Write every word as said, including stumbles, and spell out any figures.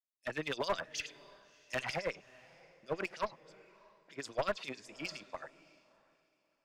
and then you launch, and hey, nobody comes, because launching is the easy part.